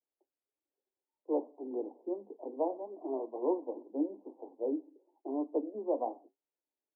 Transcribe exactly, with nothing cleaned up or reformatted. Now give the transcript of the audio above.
Les ponderacions es basen en el valor dels béns o serveis en el període bàsic.